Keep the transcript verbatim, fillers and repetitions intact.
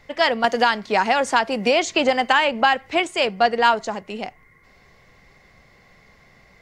कर मतदान किया है और साथ ही देश की जनता एक बार फिर से बदलाव चाहती है।